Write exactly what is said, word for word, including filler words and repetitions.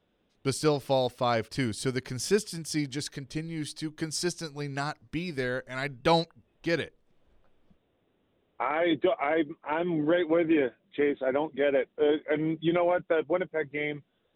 but still fall five two. So the consistency just continues to consistently not be there, and I don't get it. I do, I, I'm right with you, Chase. I don't get it. Uh, and you know what? The Winnipeg game,